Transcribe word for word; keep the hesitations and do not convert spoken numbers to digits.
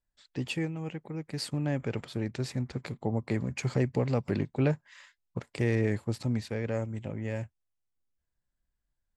De hecho, yo no me recuerdo que es una, pero pues ahorita siento que como que hay mucho hype por la película, porque justo mi suegra, mi novia